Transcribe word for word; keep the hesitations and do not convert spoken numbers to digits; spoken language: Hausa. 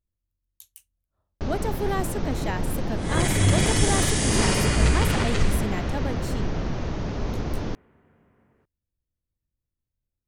Wata fura suka sha suka kasa wata fura suka sha suka kasa aiki suna ta bacci.